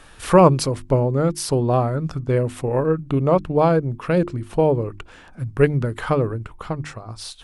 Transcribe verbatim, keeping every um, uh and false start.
Fronts of bonnets so lined, therefore, do not widen greatly forward and bring their color into contrast.